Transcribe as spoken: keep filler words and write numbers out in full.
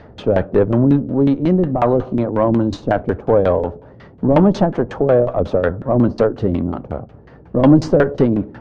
perspective, and we, we ended by looking at Romans chapter twelve. Romans chapter twelve, I'm sorry, Romans thirteen, not twelve. Romans thirteen